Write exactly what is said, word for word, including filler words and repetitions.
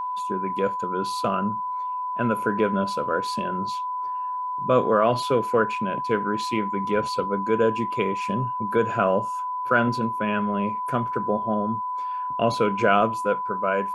through the gift of his Son and the forgiveness of our sins. But we're also fortunate to have received the gifts of a good education, good health, friends and family, comfortable home, also jobs that provide